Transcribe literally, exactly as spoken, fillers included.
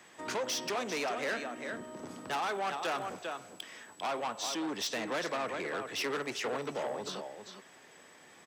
Folks, join me out here. Now I want, um, I want Sue to stand right about here because you're going to be throwing the balls.